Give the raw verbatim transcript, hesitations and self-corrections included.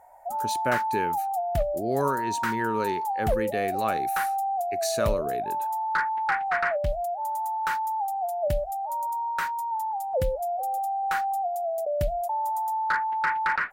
perspective, war is merely everyday life accelerated.